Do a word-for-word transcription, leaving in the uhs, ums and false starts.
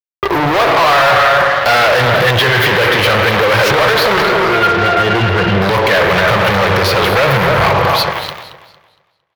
What are, uh, and, and Jim, if you'd like to jump in, go ahead. What are some of the items that you look at when a company like this has revenue problems?